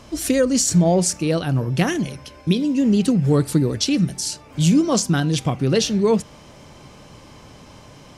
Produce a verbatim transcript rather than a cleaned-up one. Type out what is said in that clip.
fairly small scale and organic, meaning you need to work for your achievements. You must manage population growth